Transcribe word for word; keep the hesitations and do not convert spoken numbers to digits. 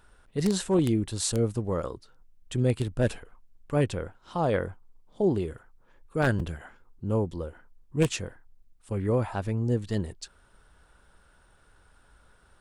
It is for you to serve the world, to make it better, brighter, higher, holier, grander, nobler, richer, for your having lived in it.